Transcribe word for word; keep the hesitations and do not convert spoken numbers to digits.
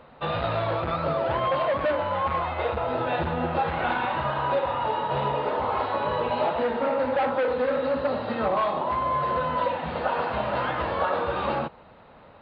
Atenção, tá fechando isso assim, ó.